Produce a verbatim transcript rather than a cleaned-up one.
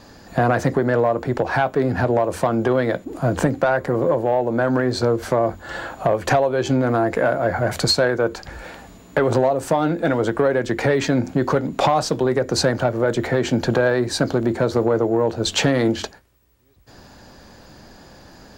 And I think we made a lot of people happy and had a lot of fun doing it. I think back of, of all the memories of, uh, of television, and I, I have to say that it was a lot of fun and it was a great education. You couldn't possibly get the same type of education today simply because of the way the world has changed.